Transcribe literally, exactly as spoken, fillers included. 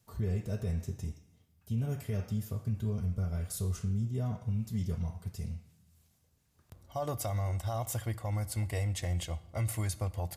Create Identity, deiner Kreativagentur im Bereich Social Media und Videomarketing. Hallo zusammen und herzlich willkommen zum Game Changer, einem Fußball-Podcast.